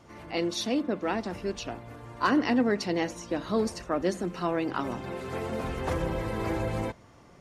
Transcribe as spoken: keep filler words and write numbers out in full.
and shape a brighter future. I'm Anna Bertanes, your host for this Empowering Hour.